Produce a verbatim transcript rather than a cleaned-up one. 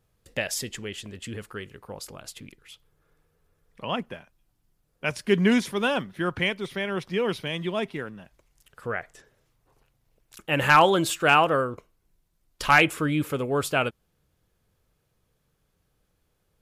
best situation that you have created across the last two years. I like that. That's good news for them. If you're a Panthers fan or a Steelers fan, you like hearing that. Correct. And Howell and Stroud are tied for you for the worst out of